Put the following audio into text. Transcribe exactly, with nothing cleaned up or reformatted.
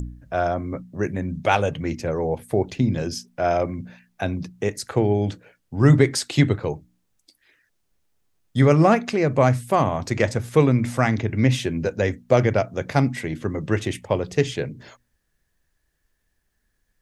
um, written in ballad meter or fourteeners, um, and it's called Rubik's Cubicle. You are likelier by far to get a full and frank admission that they've buggered up the country from a British politician,